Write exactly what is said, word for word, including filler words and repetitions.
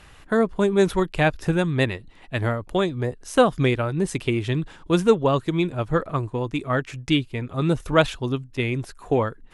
Her appointments were kept to the minute, and her appointment, self-made on this occasion, was the welcoming of her uncle, the Archdeacon, on the threshold of Danes Court.